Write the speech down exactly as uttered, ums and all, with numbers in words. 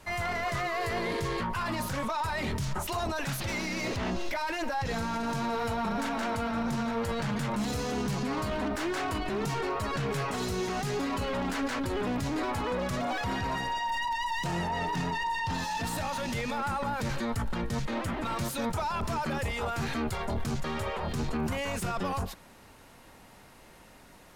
А не срывай, словно листки календаря. Все же немало нам судьба подарила. Не забудь